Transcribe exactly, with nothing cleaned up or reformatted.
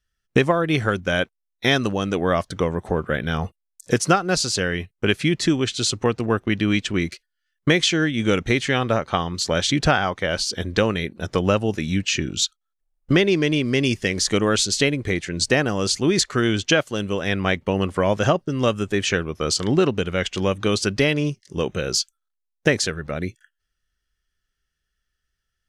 They've already heard that, and the one that we're off to go record right now. It's not necessary, but if you too wish to support the work we do each week, make sure you go to patreon.com slash Utah Outcasts and donate at the level that you choose. Many, many, many thanks go to our sustaining patrons, Dan Ellis, Luis Cruz, Jeff Linville, and Mike Bowman for all the help and love that they've shared with us, and a little bit of extra love goes to Danny Lopez. Thanks, everybody.